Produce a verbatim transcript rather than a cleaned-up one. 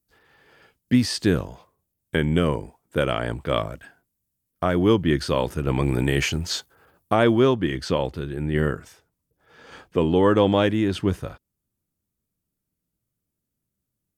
Be still, and know that I am God. I will be exalted among the nations. I will be exalted in the earth. The Lord Almighty is with us.